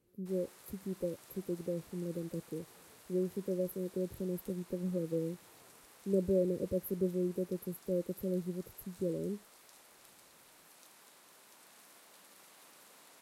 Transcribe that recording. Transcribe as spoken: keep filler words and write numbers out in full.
že cítíte, cítit k dalším lidem taky. Že už si to vlastně jako přenastavíte v hlavě, nebo naopak si dovolíte to, co jste jako celý život cítili.